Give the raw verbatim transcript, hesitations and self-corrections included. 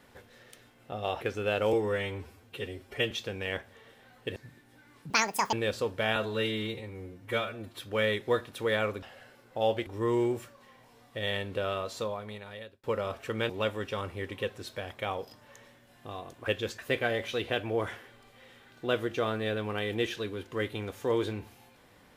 uh, because of that O-ring getting pinched in there. It bound itself in there so badly and gotten its way, worked its way out of the all the groove. And uh, so, I mean, I had to put a tremendous leverage on here to get this back out. Uh, I just I think I actually had more leverage on there than when I initially was breaking the frozen